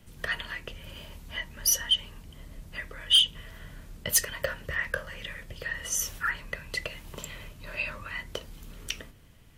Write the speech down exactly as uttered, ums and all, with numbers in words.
kind of like head massaging hairbrush. It's gonna come back later because I am going to get your hair wet.